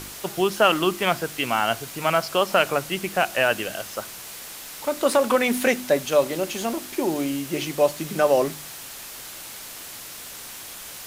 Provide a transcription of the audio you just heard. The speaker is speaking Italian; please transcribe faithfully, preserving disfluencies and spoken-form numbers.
Pulsar l'ultima settimana, la settimana scorsa la classifica era diversa. Quanto salgono in fretta i giochi? Non ci sono più i dieci posti di una volta.